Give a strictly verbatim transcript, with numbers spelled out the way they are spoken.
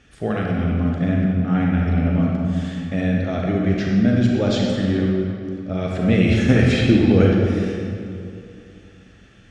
four ninety-nine a month and nine ninety-nine a month. And uh, it would be a tremendous blessing for you, uh, for me, if you would